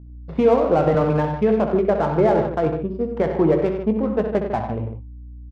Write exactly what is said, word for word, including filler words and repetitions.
La denominació s'aplica també a l'espai físic que acull aquest tipus d'espectacle.